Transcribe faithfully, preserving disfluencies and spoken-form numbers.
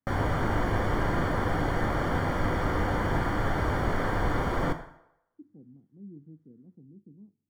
ผมอะไม่อยู่ภูเก็ตแล้วผมรู้สึกว่า